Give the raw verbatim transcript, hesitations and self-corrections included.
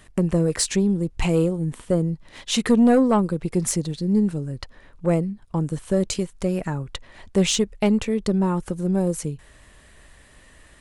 and though extremely pale and thin, she could no longer be considered an invalid, when, on the thirtieth day out, their ship entered the mouth of the Mersey.